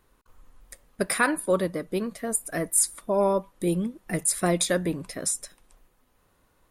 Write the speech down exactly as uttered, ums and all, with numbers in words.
Bekannt wurde der Bing-Test als „four Bing“, als falscher Bing-Test.